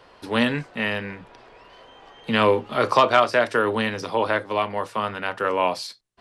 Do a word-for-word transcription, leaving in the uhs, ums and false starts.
win, and you know, a clubhouse after a win is a whole heck of a lot more fun than after a loss.